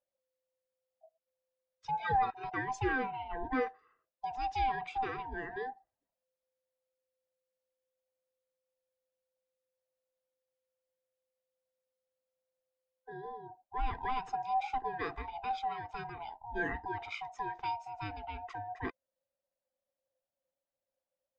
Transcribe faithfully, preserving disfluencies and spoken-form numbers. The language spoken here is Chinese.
今天我们来聊一下旅游吧。你最近有去哪里玩吗？嗯，我也我也曾经去过马德里，但是没有在那里玩过，只是坐飞机在那边中转。